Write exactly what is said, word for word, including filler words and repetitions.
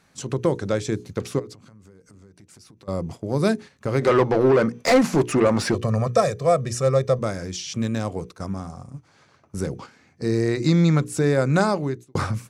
שאותו, כדאי שתתאפסו על עצמכם ותתפסו את הבחור הזה. כרגע לא ברור להם איפה צולם הסרטון או מתי. את רואה, בישראל לא הייתה בעיה, יש שני נערות, כמה... זהו. אם יימצא הנער, הוא יצורף